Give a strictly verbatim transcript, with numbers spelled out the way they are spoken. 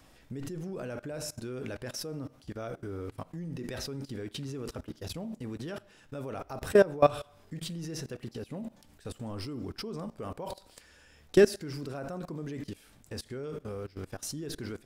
Mettez-vous à la place de la personne qui va, euh, enfin, une des personnes qui va utiliser votre application et vous dire, ben voilà, après avoir utilisé cette application, que ce soit un jeu ou autre chose, hein, peu importe, qu'est-ce que je voudrais atteindre comme objectif? Est-ce que euh, je veux faire ci? Est-ce que je veux